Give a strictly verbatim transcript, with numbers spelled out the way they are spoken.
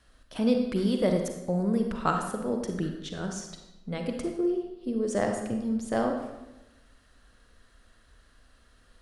Can it be that it's only possible to be just negatively? He was asking himself.